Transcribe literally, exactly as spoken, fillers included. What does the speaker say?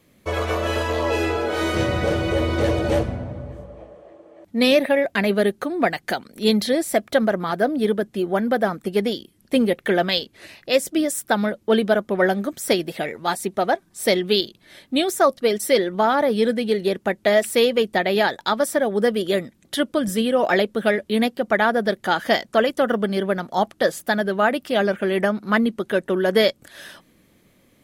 நேயர்கள் அனைவருக்கும் வணக்கம். இன்று செப்டம்பர் மாதம் இருபத்தி ஒன்பதாம் தேதி திங்கட்கிழமை. எஸ்பிஎஸ் தமிழ் ஒலிபரப்பு வழங்கும் செய்திகள். வாசிப்பவர் செல்வி. நியூ சவுத் வேல்ஸில் வார இறுதியில் ஏற்பட்ட சேவை தடையால் அவசர உதவி எண் ட்ரிபிள் ஜீரோ அழைப்புகள் இணைக்கப்படாததற்காக தொலைத்தொடர்பு நிறுவனம் ஆப்டஸ் தனது வாடிக்கையாளர்களிடம் மன்னிப்பு கேட்டுள்ளது.